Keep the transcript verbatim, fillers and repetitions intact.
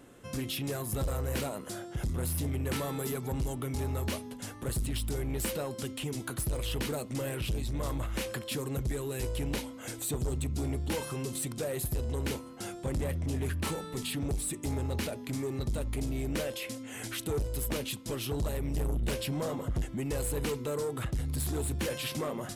Причинял зарано и рано. Прости меня, мама, я во многом виноват. Прости, что я не стал таким, как старший брат. Моя жизнь, мама, как черно-белое кино. Все вроде бы неплохо, но всегда есть одно но. Понять нелегко, почему все именно так, именно так и не иначе. Что это значит? Пожелай мне удачи, мама. Меня зовет дорога, ты слезы прячешь, мама.